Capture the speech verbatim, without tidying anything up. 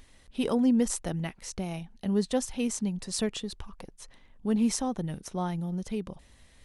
He only missed them next day, and was just hastening to search his pockets when he saw the notes lying on the table.